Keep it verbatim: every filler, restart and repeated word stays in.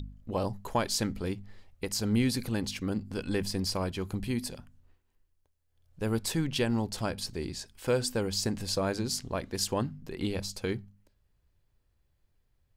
Well, quite simply, it's a musical instrument that lives inside your computer. There are two general types of these. First, there are synthesizers, like this one, the E S two.